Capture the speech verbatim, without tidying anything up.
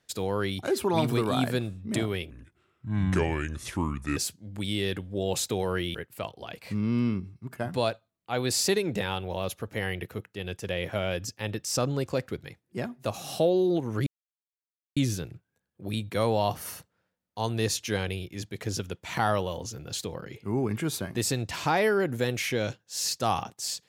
story we were even yeah. doing. Mm. Going through this weird war story, it felt like. Mm, okay. But I was sitting down while I was preparing to cook dinner today, Herds, and it suddenly clicked with me. Yeah. The whole re- reason we go off on this journey is because of the parallels in the story. Ooh, interesting. This entire adventure starts